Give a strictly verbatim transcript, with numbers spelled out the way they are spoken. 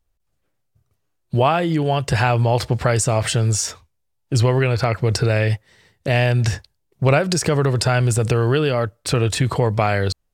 Why you want to have multiple price options is what we're going to talk about today. And what I've discovered over time is that there really are sort of two core buyers.